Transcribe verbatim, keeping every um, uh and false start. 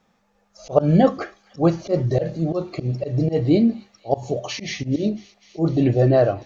Ffɣen akk wat taddart iwakken ad nadin ɣef uqcic-nni ur d-nban ara.